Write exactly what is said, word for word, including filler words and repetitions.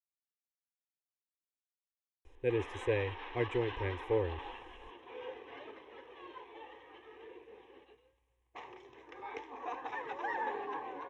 That is to say, our joint plans for it.